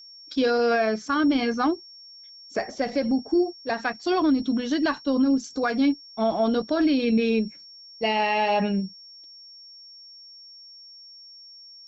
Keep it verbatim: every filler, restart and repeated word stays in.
qui a cent maisons, ça, ça fait beaucoup. La facture, on est obligé de la retourner aux citoyens. On n'a pas les... les la,